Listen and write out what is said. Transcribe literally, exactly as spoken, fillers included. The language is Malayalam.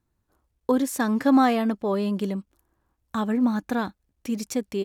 ഒരു സംഘമായാണ് പോയെങ്കിലും അവൾ മാത്രാ തിരിച്ചെത്യേ.